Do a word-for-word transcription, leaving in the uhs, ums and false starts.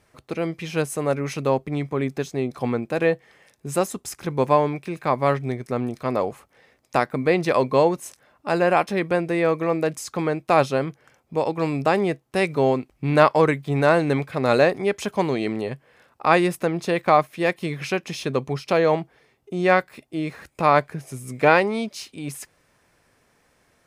w którym piszę scenariusze do opinii politycznej i komentary, zasubskrybowałem kilka ważnych dla mnie kanałów. Tak, będzie o Goats, ale raczej będę je oglądać z komentarzem, bo oglądanie tego na oryginalnym kanale nie przekonuje mnie, a jestem ciekaw, jakich rzeczy się dopuszczają i jak ich tak zganić i